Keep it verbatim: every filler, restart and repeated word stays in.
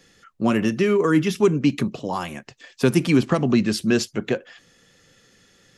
wanted to do, or he just wouldn't be compliant. So I think he was probably dismissed because